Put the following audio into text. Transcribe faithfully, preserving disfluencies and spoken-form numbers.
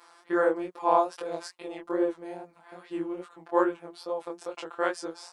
Here I may pause to ask any brave man how he would have comported himself in such a crisis.